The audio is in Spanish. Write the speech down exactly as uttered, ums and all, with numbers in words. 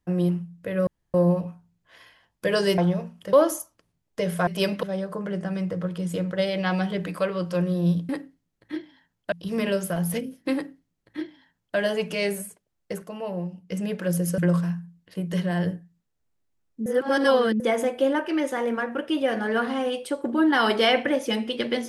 también, pero, pero de fallo, de voz, te falla tiempo, fallo completamente porque siempre nada más le pico al botón y, y me los hace. Ahora sí que es, es como, es mi proceso floja, literal. Entonces, cuando ya sé qué es lo que me sale mal porque yo no los he hecho como en la olla de presión que yo pensé